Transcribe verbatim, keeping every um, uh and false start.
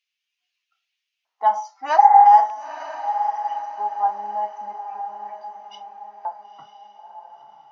Das Fürstessen, wovon niemals mitgeben möchte.